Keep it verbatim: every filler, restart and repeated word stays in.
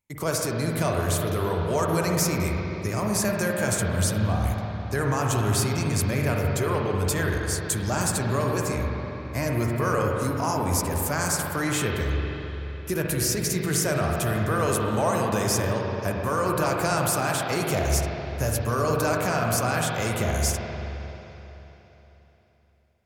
Requested new colors for their award-winning seating. They always have their customers in mind. Their modular seating is made out of durable materials to last and grow with you. And with Burrow, you always get fast, free shipping. Get up to sixty percent off during Burrow's Memorial Day sale at burrow.com slash ACAST. That's burrow.com slash ACAST.